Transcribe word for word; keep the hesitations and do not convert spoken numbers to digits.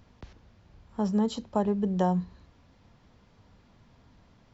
а значит полюбит да